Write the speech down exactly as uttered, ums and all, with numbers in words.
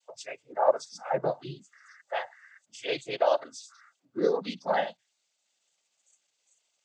J K. Dobbins, because I believe that J K. Dobbins will be playing